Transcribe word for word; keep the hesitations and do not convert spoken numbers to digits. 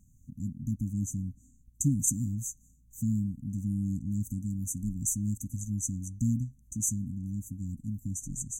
deprivation to ourselves from the very life that God wants to give us. So we have to consider ourselves dead to sin and alive for God in Christ Jesus.